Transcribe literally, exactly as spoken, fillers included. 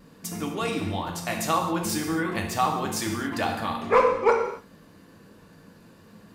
the way you want at Tom Wood Subaru and Tom Wood Subaru dot com.